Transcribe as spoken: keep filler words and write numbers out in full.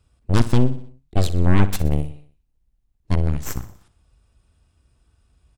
Nothing is more to me than myself.